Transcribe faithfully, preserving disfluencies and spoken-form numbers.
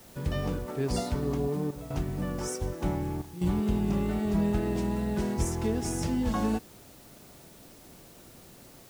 pessoas inesquecíveis.